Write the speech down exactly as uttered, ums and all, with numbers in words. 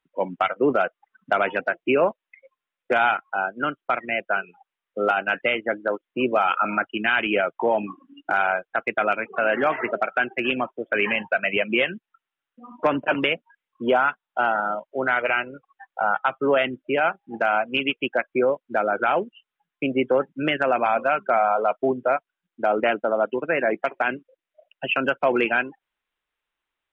com perdudes de vegetació que eh, no ens permeten la neteja exhaustiva amb maquinària com eh, s'ha fet a la resta de llocs i que, per tant, seguim els procediments de medi ambient, com també hi ha eh, una gran eh, afluència de nidificació de les aus, fins i tot més elevada que la punta del delta de la Tordera, i, per tant, això ens està obligant